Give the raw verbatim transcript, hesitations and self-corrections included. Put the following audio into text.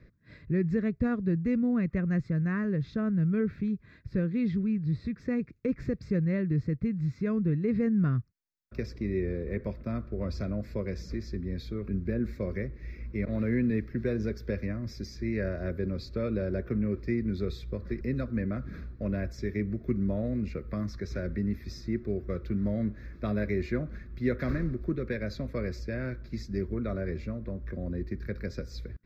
Le directeur de Demo International, Sean Murphy, se réjouit du succès exceptionnel de cette édition de l'événement. Qu'est-ce qui est important pour un salon forestier, c'est bien sûr une belle forêt. Et on a eu une des plus belles expériences ici à, à Venosta. La, la communauté nous a supporté énormément. On a attiré beaucoup de monde. Je pense que ça a bénéficié pour uh, tout le monde dans la région. Puis il y a quand même beaucoup d'opérations forestières qui se déroulent dans la région, donc on a été très, très satisfaits.